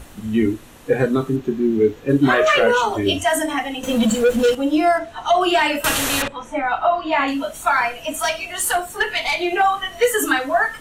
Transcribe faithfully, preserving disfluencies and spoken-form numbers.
you. It had nothing to do with and my attraction oh, to you. It doesn't have anything to do with me. When you're, oh yeah, you're fucking beautiful, Sarah. Oh yeah, you look fine. It's like you're just so flippant and you know that this is my work.